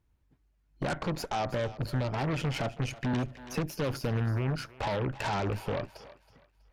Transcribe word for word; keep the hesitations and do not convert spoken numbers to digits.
Jacobs Arbeiten zum arabischen Schattenspiel setzte auf seinen Wunsch Paul Kahle fort.